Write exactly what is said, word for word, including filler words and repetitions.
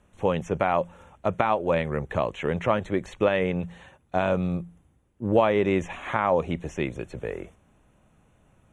points about about weighing room culture and trying to explain um, why it is how he perceives it to be.